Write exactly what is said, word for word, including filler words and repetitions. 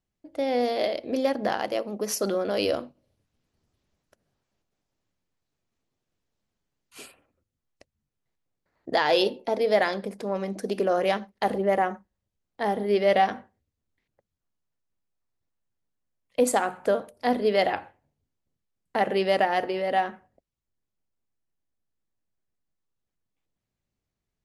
Veramente miliardaria con questo dono io. Dai, arriverà anche il tuo momento di gloria. Arriverà, arriverà. Esatto, arriverà, arriverà, arriverà.